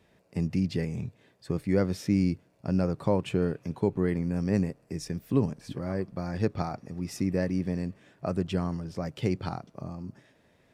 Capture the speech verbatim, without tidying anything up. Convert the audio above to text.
in DJing. So if you ever see another culture incorporating them in it, it's influenced, right, by hip hop. And we see that even in other genres like K-pop. Um,